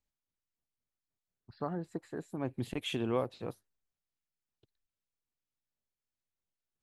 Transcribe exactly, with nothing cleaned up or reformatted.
بصراحة ال ستة اس ما يتمسكش دلوقتي اصلا.